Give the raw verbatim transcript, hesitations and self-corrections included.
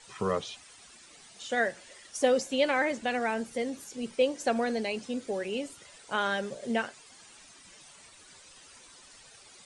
for us? Sure. So C N R has been around since, we think, somewhere in the nineteen forties. Um, not